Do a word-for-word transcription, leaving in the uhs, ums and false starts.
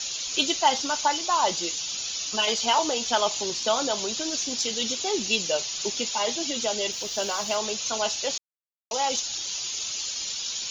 e de péssima qualidade. Mas realmente ela funciona muito no sentido de ter vida. O que faz o Rio de Janeiro funcionar realmente são as pessoas.